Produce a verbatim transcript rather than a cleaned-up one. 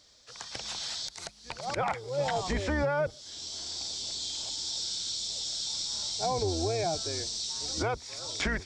Yeah. Do you see that? That one was way out there. That's two.